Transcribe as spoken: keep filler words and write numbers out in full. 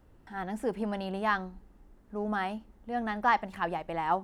หาหนังสือพิมพ์วันนี้หรือยังรู้ไหมเรื่องนั้นกลายเป็นข่าวใหญ่ไปแล้ว